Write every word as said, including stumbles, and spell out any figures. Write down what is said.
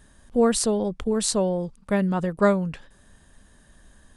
"Poor soul, poor soul," grandmother groaned.